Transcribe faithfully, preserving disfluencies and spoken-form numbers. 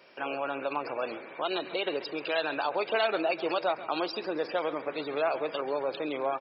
nan wurin zaman ka bane wannan ɗaya daga cikin kirarin da akwai kirarin da ake mata amma shi kan gaskiya ba zan faɗi shi ba akwai tsarguwa ba sani ba